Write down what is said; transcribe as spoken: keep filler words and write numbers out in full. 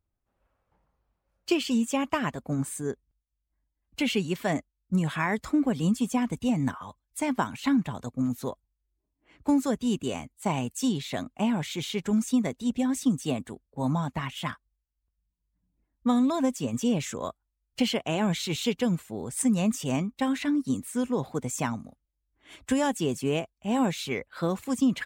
这是一家大的公司。这是一份女孩通过邻居家的电脑在网上找的工作，工作地点在冀省 L 市市中心的地标性建筑国贸大厦。网络的简介说，这是 L 市市政府四年前招商引资落户的项目，主要解决 L 市和附近城